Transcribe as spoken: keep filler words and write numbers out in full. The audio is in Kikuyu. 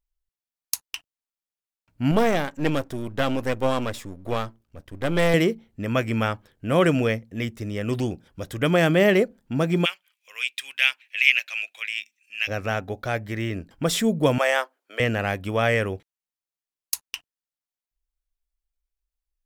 Maya nĩ matunda mũthemba wa macungwa. Matunda merĩ nĩ magima, no rĩmwe nĩ itinie nuthu. Matunda maya merĩ magima, oro itunda rĩna kamũkori na gathangũ ka green. Macungwa maya mena rangi wa yellow.